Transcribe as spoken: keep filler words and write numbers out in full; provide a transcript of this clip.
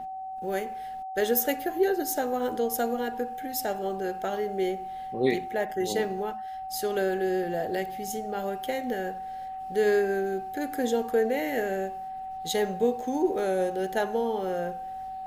Oui. Ben, je serais curieuse de savoir, d'en savoir un peu plus avant de parler de mes, des Oui, plats que oui, j'aime, moi, sur le, le- la, la cuisine marocaine. euh, De peu que j'en connais, euh, j'aime beaucoup, euh, notamment. euh,